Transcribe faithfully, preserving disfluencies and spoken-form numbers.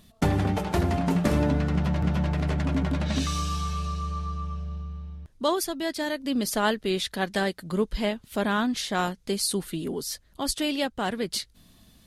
ਬਹੁ ਸੱਭਿਆਚਾਰਕ ਦੀ ਮਿਸਾਲ ਪੇਸ਼ ਕਰਦਾ ਇੱਕ ਗਰੁੱਪ ਹੈ ਫਰਹਾਨ ਸ਼ਾਹ ਤੇ ਸੂਫੀਯੂਜ਼। ਆਸਟ੍ਰੇਲੀਆ ਭਰ ਵਿੱਚ